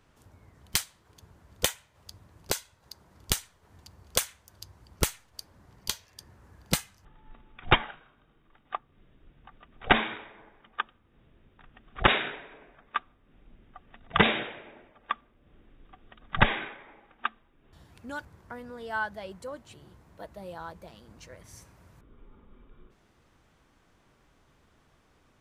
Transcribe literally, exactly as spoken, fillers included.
Not only are they dodgy, but they are dangerous.